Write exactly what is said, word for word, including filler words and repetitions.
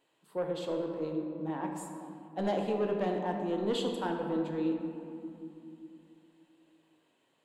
for his shoulder pain, max, and that he would have been at the initial time of injury